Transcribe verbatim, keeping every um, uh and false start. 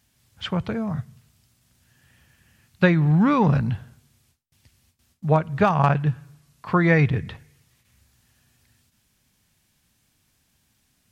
That's what they are. They ruin what God created.